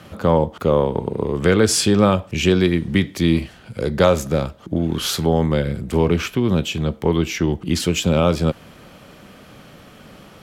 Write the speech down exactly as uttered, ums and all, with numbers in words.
Kao, kao velesila želi biti gazda u svome dvorištu, znači na području Istočne Azije.